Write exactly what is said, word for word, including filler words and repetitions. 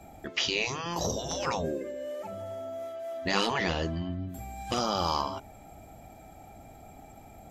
平葫芦，良人啊。